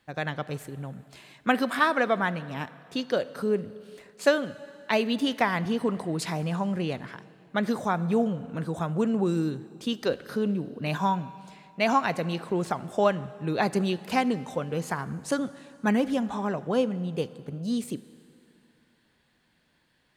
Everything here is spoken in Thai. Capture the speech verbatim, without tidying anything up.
แล้วก็นางก็ไปซื้อนมมันคือภาพอะไรประมาณอย่างเงี้ยที่เกิดขึ้นซึ่งไอ้วิธีการที่คุณครูใช้ในห้องเรียนนะคะมันคือความยุ่งมันคือความวุ่นวือที่เกิดขึ้นอยู่ในห้องในห้องอาจจะมีครูสองคนหรืออาจจะมีแค่หนึ่งคนด้วยซ้ำซึ่งมันไม่เพียงพอหรอกเว้ยมันมีเด็กอยู่เป็นยี่สิบ